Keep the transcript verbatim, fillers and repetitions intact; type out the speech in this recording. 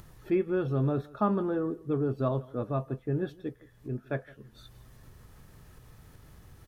Fevers are most commonly the result of opportunistic infections.